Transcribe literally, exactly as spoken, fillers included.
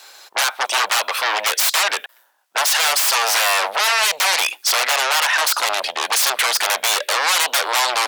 rap with you about before we get started. This house is uh, really dirty, so I got a lot of house cleaning to do. This intro is going to be a little bit longer